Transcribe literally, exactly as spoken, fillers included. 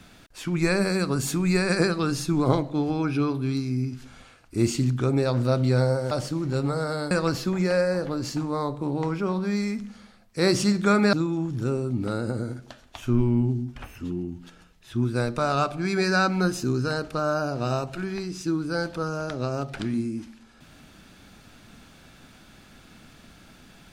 Sous hier, sous hier, sous encore aujourd'hui. Et si le commerce va bien, sous demain, sous hier, sous encore aujourd'hui. Et si le commerce sous demain, sous, sous, sous un parapluie, mesdames, sous un parapluie, sous un parapluie.